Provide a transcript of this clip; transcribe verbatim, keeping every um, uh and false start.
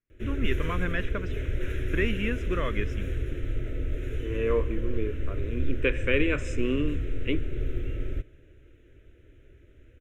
Dormia, tomava remédio e ficava assim, três dias grog, assim. É horrível mesmo, cara. Interferem assim em